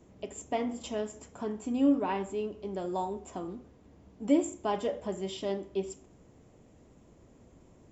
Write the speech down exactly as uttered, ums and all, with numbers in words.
expenditures continue rising in the long term, this budget position is